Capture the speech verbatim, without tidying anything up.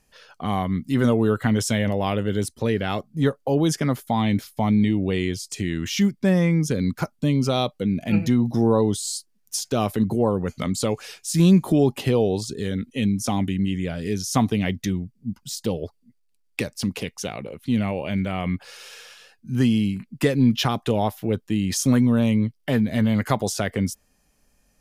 Um, even though we were kind of saying a lot of it is played out, you're always going to find fun new ways to shoot things and cut things up and, and mm. do gross stuff and gore with them. So seeing cool kills in, in zombie media is something I do still get some kicks out of, you know, and um, the getting chopped off with the sling ring and, and in a couple seconds,